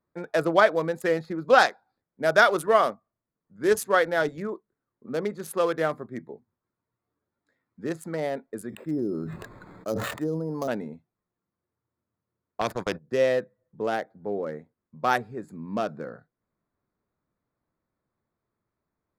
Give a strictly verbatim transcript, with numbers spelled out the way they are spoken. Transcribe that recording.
as a white woman saying she was black. Now that was wrong. This right now, you, let me just slow it down for people. This man is accused of stealing money off of a dead black boy by his mother.